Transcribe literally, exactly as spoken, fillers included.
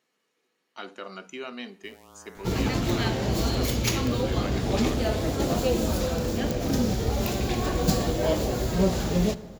Alternativamente, se podría...